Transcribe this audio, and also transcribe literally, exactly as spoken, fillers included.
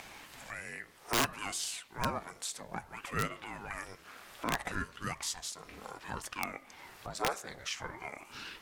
the obvious relevance to what we're trying to do in the complete system of healthcare, was I think a struggle